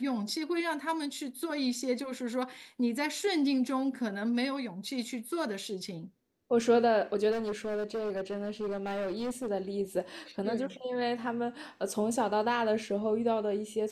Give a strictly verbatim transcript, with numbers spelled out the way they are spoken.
勇气会让他们去做一些就是说你在顺境中可能没有勇气去做的事情。我说的，我觉得你说的这个真的是一个蛮有意思的例子，可能就是因为他们呃从小到大的时候遇到的一些